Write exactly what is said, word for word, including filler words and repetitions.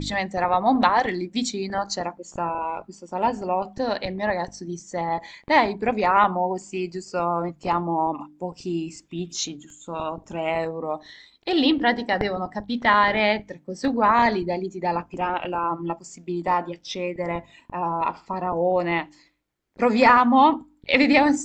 semplicemente eravamo a un bar, lì vicino c'era questa, questa sala slot e il mio ragazzo disse, dai, proviamo così, giusto mettiamo ma, pochi spicci, giusto tre euro. E lì in pratica devono capitare tre cose uguali, da lì ti dà la, pira- la- la possibilità di accedere eh, al faraone. Proviamo e vediamo